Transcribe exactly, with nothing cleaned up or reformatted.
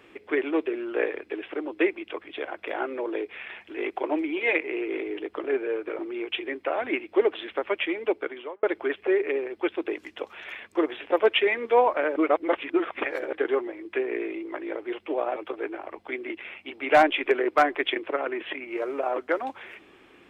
è quello del, dell'estremo debito che, che hanno le, le economie e le, le, le economie occidentali, e di quello che si sta facendo per risolvere queste, eh, questo debito. Quello che si sta facendo è eh, ulteriormente in maniera virtuale altro denaro, quindi i bilanci delle banche centrali si allargano,